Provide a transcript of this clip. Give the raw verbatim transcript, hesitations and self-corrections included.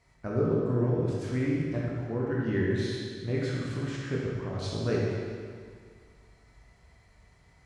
A little girl of three and a quarter years makes her first trip across a lake.